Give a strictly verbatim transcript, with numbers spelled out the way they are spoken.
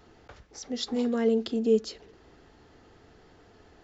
смешные маленькие дети